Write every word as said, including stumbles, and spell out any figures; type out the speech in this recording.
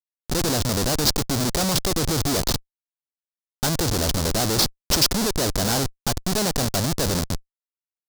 Ve de las novedades que publicamos todos los días. Antes de las novedades, suscríbete al canal, activa la campanita de notificaciones.